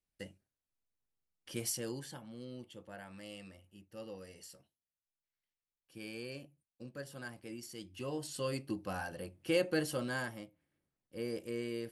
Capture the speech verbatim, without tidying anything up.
Sí. Que se usa mucho para memes y todo eso. Que un personaje que dice, yo soy tu padre. ¿Qué personaje eh, eh,